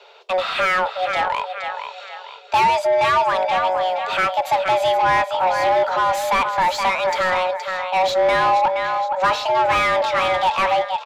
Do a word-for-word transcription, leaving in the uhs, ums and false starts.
and how you do it. There is no one giving you packets of busy work or Zoom calls set for a certain time. There's no rushing around trying to get every